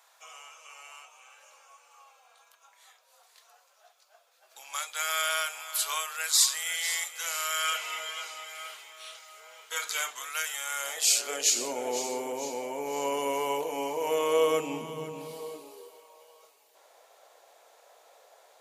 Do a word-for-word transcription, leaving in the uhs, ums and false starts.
اومدن تا رسیدن به قبله عشقشون